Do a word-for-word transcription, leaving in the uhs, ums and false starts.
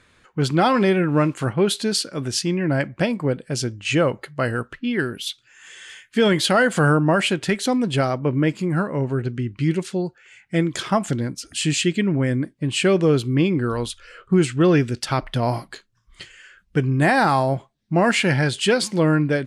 was nominated to run for hostess of the senior night banquet as a joke by her peers. Feeling sorry for her, Marcia takes on the job of making her over to be beautiful and confident so she can win and show those mean girls who is really the top dog. But now, Marcia has just learned that